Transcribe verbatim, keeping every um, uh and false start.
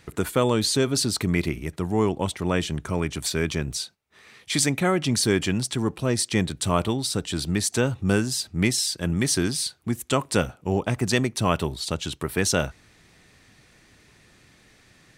of the Fellow Services Committee at the Royal Australasian College of Surgeons. She's encouraging surgeons to replace gender titles such as Mister, Miz, Miss and Missus with Doctor or academic titles such as Professor.